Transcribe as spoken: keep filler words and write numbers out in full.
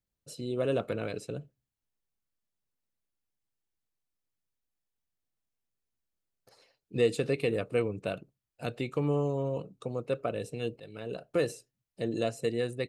Sí, vale la pena vérsela. De hecho, te quería preguntar, ¿a ti cómo, cómo te parece en el tema de la, pues, el- las series de